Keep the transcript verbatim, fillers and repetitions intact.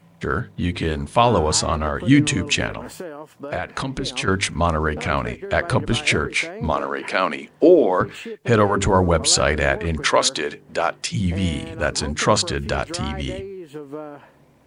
You can follow us on our YouTube channel at Compass Church Monterey County, at Compass Church Monterey County, or head over to our website at entrusted dot t v. That's entrusted dot t v.